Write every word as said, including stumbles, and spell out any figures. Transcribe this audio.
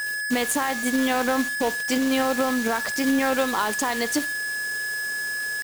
Metal dinliyorum, pop dinliyorum, rock dinliyorum, alternatif